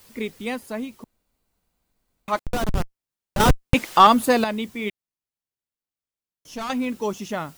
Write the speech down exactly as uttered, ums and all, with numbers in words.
ਕ੍ਰਿਤੀਆਂ ਸਹੀ ਇੱਕ ਆਮ ਸੈਲਾਨੀ ਭੀੜ ਸ਼ਾਹੀਨ ਕੋਸ਼ਿਸ਼ਾਂ